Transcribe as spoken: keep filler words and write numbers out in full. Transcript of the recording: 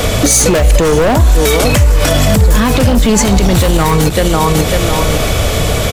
left over. I have taken three centimeter long, meter long, meter long.